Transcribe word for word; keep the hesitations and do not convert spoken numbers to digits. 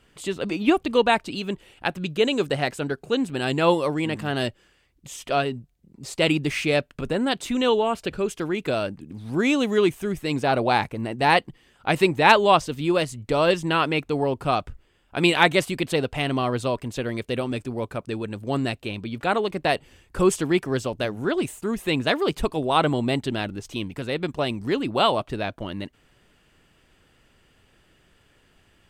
It's just, I mean, you have to go back to even at the beginning of the Hex under Klinsmann. I know Arena mm-hmm. kind of st- uh, steadied the ship, but then that two nil loss to Costa Rica really, really threw things out of whack. And that, that I think that loss, if the U S does not make the World Cup, I mean, I guess you could say the Panama result, considering if they don't make the World Cup, they wouldn't have won that game. But you've got to look at that Costa Rica result that really threw things. That really took a lot of momentum out of this team because they've been playing really well up to that point. And then